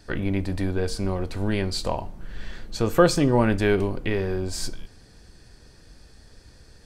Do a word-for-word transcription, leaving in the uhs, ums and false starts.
You need to do this in order to reinstall. So the first thing you want to do is